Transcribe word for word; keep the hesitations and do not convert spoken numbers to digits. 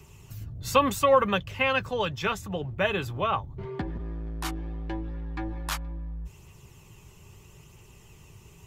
some sort of mechanical adjustable bed as well.